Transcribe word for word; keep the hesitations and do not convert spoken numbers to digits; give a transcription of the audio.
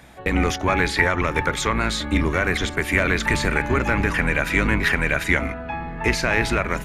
en los cuales se habla de personas y lugares especiales que se recuerdan de generación en generación. Esa es la razón